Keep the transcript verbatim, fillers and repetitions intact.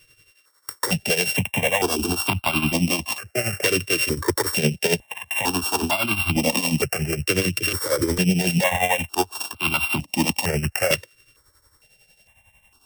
que puede efectuar ahora en nuestro país, donde un cuarenta y cinco por ciento son formales y independientemente del salario mínimo es bajo o alto en la estructura económica